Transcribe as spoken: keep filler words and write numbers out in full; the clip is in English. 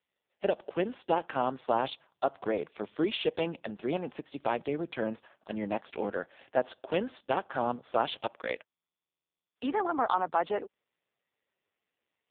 Hit up quince.com slash upgrade for free shipping and three sixty-five day returns on your next order. That's quince.com slash upgrade. Even when we're on a budget,